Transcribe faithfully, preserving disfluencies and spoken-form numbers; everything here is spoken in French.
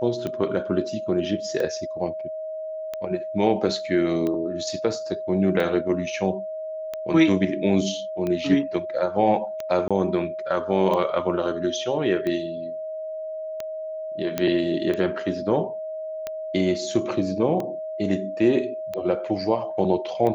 pense que la politique en Égypte, c'est assez corrompu. Honnêtement, parce que euh, je sais pas si tu as connu la révolution en Oui, deux mille onze en oui, Égypte. Donc avant, avant, donc avant, euh, avant la révolution, il y avait, il y avait, il y avait un président et ce président, il était dans la pouvoir pendant trente